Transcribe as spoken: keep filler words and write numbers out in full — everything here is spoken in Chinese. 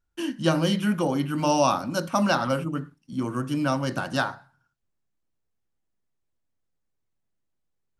养了一只狗，一只猫啊，那他们两个是不是有时候经常会打架？